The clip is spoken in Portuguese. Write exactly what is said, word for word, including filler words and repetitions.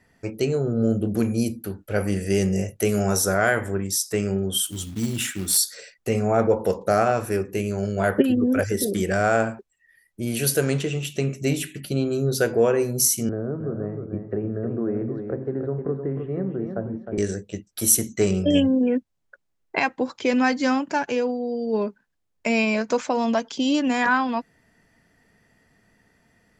E tem um mundo bonito para viver, né? Tem umas árvores, tem os, os bichos, tem uma água potável, tem um ar puro para Sim, sim. respirar. E justamente a gente tem que, desde pequenininhos agora, ir ensinando, né? E treinando eles para que eles vão protegendo essa riqueza que, que se tem, né? Sim. É, porque não adianta eu, é, eu tô falando aqui, né? Ah, o